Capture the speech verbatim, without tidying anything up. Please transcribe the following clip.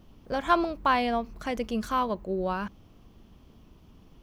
แล้วถ้ามึงไปแล้วใครจะกินข้าวกับกูวะ